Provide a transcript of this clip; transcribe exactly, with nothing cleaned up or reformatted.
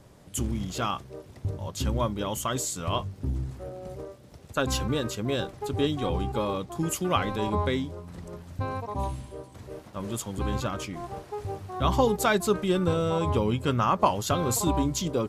注意一下哦，千万不要摔死了。在前面前面这边有一个凸出来的一个碑，那我们就从这边下去。然后在这边呢有一个拿宝箱的士兵，记得